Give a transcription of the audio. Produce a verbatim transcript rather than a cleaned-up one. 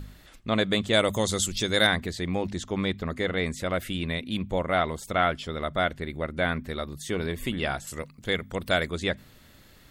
Non è ben chiaro cosa succederà, anche se molti scommettono che Renzi alla fine imporrà lo stralcio della parte riguardante l'adozione del figliastro per portare così a